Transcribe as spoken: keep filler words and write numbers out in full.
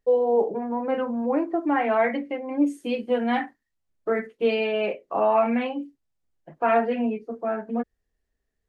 o- um número muito maior de feminicídio, né? Porque homens fazem isso com as mulheres.